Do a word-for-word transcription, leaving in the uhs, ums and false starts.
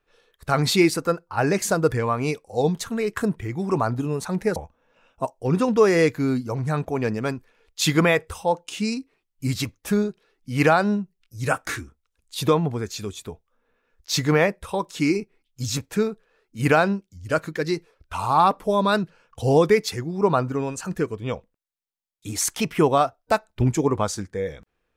당시에 있었던 알렉산더 대왕이 엄청나게 큰 대국으로 만들어 놓은 상태에서 어느 정도의 그 영향권이었냐면 지금의 터키, 이집트, 이란, 이라크. 지도 한번 보세요. 지도 지도. 지금의 터키, 이집트, 이란, 이라크까지 다 포함한 거대 제국으로 만들어 놓은 상태였거든요. 이 스키피오가 딱 동쪽으로 봤을 때